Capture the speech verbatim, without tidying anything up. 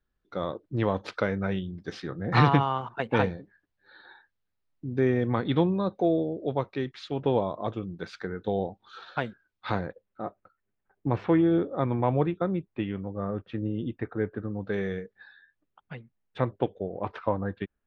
かには使えないんですよね。ああ、はいはい。ええ。で、まあ、いろんな、こう、お化けエピソードはあるんですけれど、はい。はい。あ、まあ、そういう、あの、守り神っていうのがうちにいてくれてるので、はい。ちゃんとこう、扱わないとい